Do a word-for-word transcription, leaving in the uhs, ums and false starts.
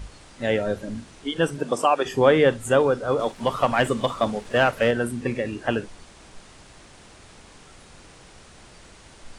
ايوه يا فندم. في ناس بتبقى صعبه شويه تزود او او تضخم، عايزه تضخم وبتاع، فهي لازم تلجأ للحاله دي.